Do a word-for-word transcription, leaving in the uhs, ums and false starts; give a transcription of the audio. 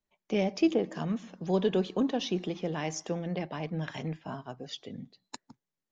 Der Titelkampf wurde durch unterschiedliche Leistungen der beiden Rennfahrer bestimmt.